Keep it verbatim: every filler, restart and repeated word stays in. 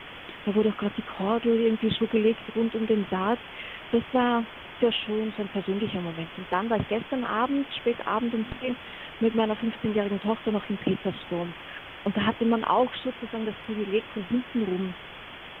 Da wurde auch gerade die Kordel irgendwie so gelegt rund um den Sarg. Das war sehr schön, so ein persönlicher Moment. Und dann war ich gestern Abend, spät Abend um zehn, mit meiner fünfzehnjährigen Tochter noch im Petersdom. Und da hatte man auch sozusagen das Privileg, von hinten rum